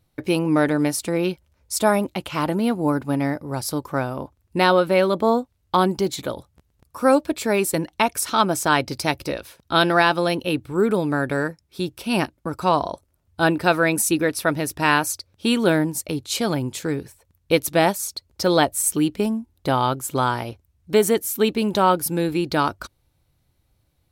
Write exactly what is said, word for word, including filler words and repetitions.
gripping murder mystery starring Academy Award winner Russell Crowe. Now available on digital. Crowe portrays an ex-homicide detective unraveling a brutal murder he can't recall. Uncovering secrets from his past, he learns a chilling truth. It's best to let sleeping dogs lie. Visit sleeping dogs movie dot com.